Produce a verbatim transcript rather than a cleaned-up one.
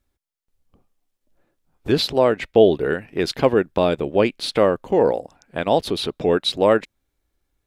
This large boulder is covered by the white star coral and also supports large